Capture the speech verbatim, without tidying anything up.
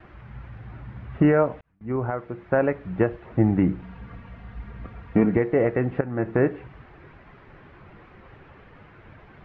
Here you have to select just Hindi. You will get a attention message.